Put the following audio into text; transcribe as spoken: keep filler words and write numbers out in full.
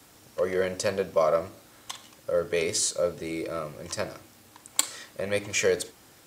or your intended bottom or base of the um, antenna, and making sure it's